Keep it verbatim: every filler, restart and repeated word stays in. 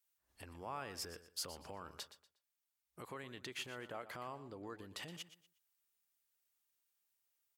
And why is it so important? According to dictionary dot com, the word intention